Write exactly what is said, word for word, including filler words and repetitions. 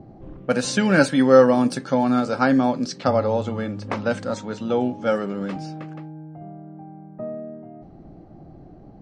But as soon as we were around the corner, the high mountains covered all the wind and left us with low variable winds.